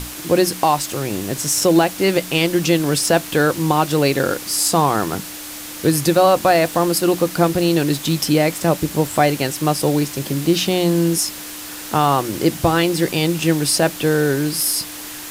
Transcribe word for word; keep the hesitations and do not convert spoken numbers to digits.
What is ostarine? It's a selective androgen receptor modulator, SARM. It was developed by a pharmaceutical company known as G T X to help people fight against muscle wasting conditions. Um, it binds your androgen receptors.